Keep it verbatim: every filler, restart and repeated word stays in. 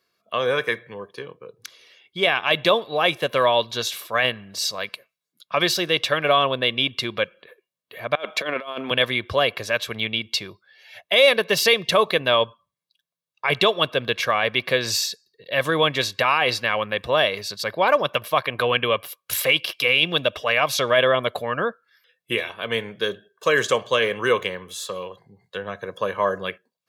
Oh, the other guy can work too, but yeah, I don't like that they're all just friends. Like, obviously they turn it on when they need to, but how about turn it on whenever you play? Because that's when you need to. And at the same token, though, I don't want them to try because everyone just dies now when they play. So it's like, well, I don't want them fucking go into a fake game when the playoffs are right around the corner. Yeah, I mean, the players don't play in real games, so they're not going to play hard like